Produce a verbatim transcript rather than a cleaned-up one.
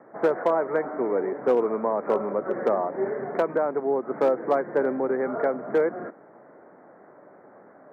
So five lengths already, Stolen and March on them at the start. Come down towards the first flight, then and Mudahim comes to it.